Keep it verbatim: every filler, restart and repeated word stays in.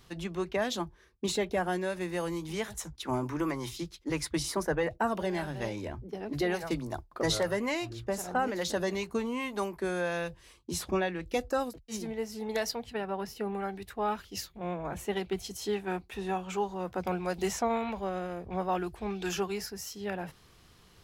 du bocage, Michel Caranov et Véronique Wirth, qui ont un boulot magnifique. L'exposition s'appelle Arbre et Merveille, dialogue, dialogue féminin. Comme la Chavanais qui passera, Chavanais, mais la Chavanais est connue, donc euh, ils seront là le quatorze. Les illuminations qu'il va y avoir aussi au Moulin Butoir, qui seront assez répétitives plusieurs jours pendant le mois de décembre. On va voir le conte de Joris aussi à la fin.